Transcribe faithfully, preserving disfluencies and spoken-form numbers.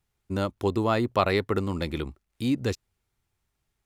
എന്ന് പൊതുവായി പറയപ്പെടുന്നുണ്ടെങ്കിലും ഈ ദശ